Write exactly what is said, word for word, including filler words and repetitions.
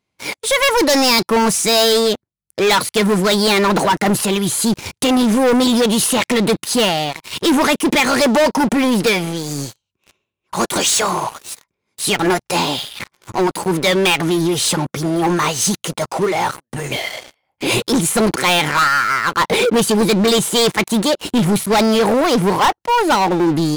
Je vais vous donner un conseil. Lorsque vous voyez un endroit comme celui-ci, tenez-vous au milieu du cercle de pierre et vous récupérerez beaucoup plus de vie. Autre chose, sur nos terres, on trouve de merveilleux champignons magiques de couleur bleue. Ils sont très rares, mais si vous êtes blessé et fatigué, ils vous soigneront et vous reposeront bien.